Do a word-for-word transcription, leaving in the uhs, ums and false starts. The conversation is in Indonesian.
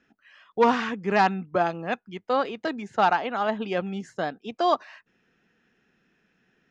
Wah, grand banget gitu, itu disuarain oleh Liam Neeson. Itu